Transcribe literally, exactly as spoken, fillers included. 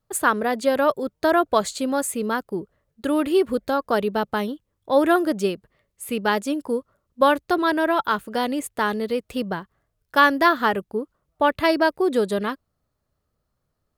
ସାମ୍ରାଜ୍ୟର ଉତ୍ତର ପଶ୍ଚିମ ସୀମାକୁ ଦୃଢ଼ୀଭୂତ କରିବା ପାଇଁ ଔରଙ୍ଗଜେବ୍ ଶିବାଜୀଙ୍କୁ ବର୍ତ୍ତମାନର ଆଫଗାନିସ୍ତାନରେ ଥିବା କାନ୍ଦାହାରକୁ ପଠାଇବାକୁ ଯୋଜନା